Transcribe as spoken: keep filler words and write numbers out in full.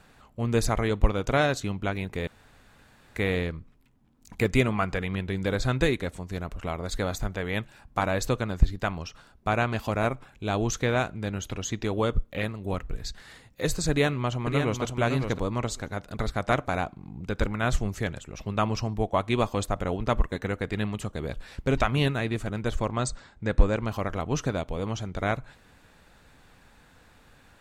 un desarrollo por detrás y un plugin que, que, que tiene un mantenimiento interesante y que funciona, pues la verdad es que bastante bien para esto que necesitamos, para mejorar la búsqueda de nuestro sitio web en WordPress. Estos serían más o menos serían los tres plugins que podemos rescatar para determinadas funciones. Los juntamos un poco aquí bajo esta pregunta porque creo que tienen mucho que ver. Pero también hay diferentes formas de poder mejorar la búsqueda. Podemos entrar